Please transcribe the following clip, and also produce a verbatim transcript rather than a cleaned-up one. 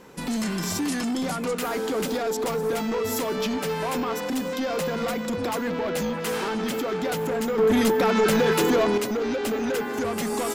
See me, I no like your girls cause them no surgery. All my street girls, they like to carry body. And if your girlfriend no green, can no let you, no let you because